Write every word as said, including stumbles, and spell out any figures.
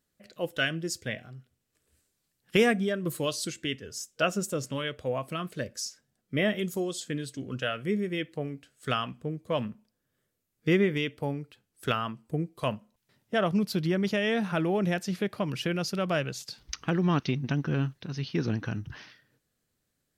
auf deinem Display an. Reagieren, bevor es zu spät ist. Das ist das neue PowerFlam Flex. Mehr Infos findest du unter w w w punkt flam punkt com. w w w punkt flam punkt com. Ja, doch nun zu dir, Michael. Hallo und herzlich willkommen. Schön, dass du dabei bist. Hallo Martin, danke, dass ich hier sein kann.